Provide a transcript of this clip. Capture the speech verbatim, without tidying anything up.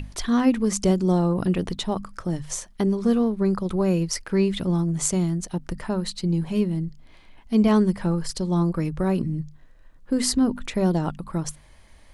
Tide was dead low under the chalk cliffs, and the little wrinkled waves grieved along the sands up the coast to New Haven, and down the coast along Great Brighton, whose smoke trailed out across